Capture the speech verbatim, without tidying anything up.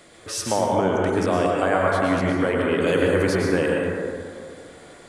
smart move because I, I am actually using it regularly every, every single day.